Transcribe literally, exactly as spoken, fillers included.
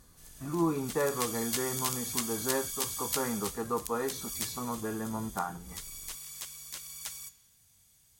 Lui interroga il demone sul deserto scoprendo che dopo esso ci sono delle montagne.